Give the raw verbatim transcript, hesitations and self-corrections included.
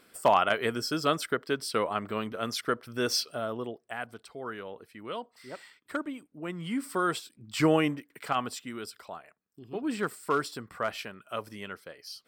thought. I, this is unscripted, so I'm going to unscript this uh, little advertorial, if you will. Yep. Kirby, when you first joined commonsku as a client, mm-hmm. what was your first impression of the interface?